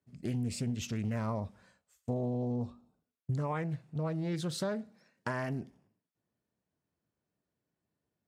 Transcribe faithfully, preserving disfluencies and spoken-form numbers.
in this industry now for nine, nine years or so. And